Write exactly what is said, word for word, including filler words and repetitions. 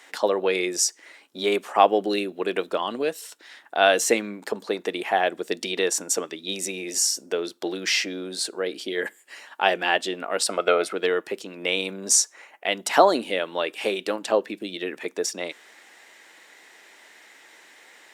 colorways Ye probably wouldn't have gone with. Uh, same complaint that he had with Adidas and some of the Yeezys. Those blue shoes right here, I imagine, are some of those where they were picking names and telling him, like, hey, don't tell people you didn't pick this name.